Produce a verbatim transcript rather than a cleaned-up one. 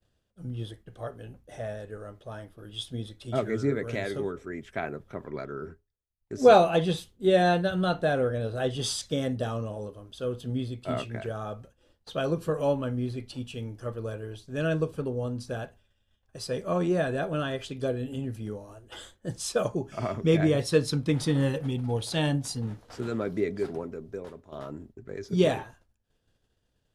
a music department head, or I'm applying for just a music teacher. Okay, so you have a category so, for each kind of cover letter. It's well, like... I just, yeah, no, I'm not that organized. I just scan down all of them. So it's a music teaching okay. job. So I look for all my music teaching cover letters. Then I look for the ones that I say, oh, yeah, that one I actually got an interview on. And so okay. maybe I said some things in it that made more sense. And so that might be a good one to build upon, basically. Yeah.